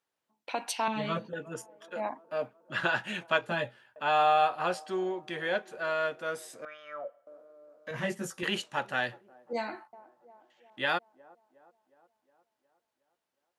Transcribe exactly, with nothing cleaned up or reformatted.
Ja, Partei, warte, das ja. äh, Partei. Äh, hast du gehört, äh, dass äh, heißt das Gericht Partei? Ja. Ja,